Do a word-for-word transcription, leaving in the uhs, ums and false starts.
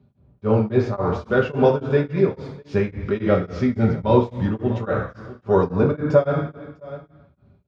Don't miss our special Mother's Day deals. Save big on the season's most beautiful trends. For a limited time,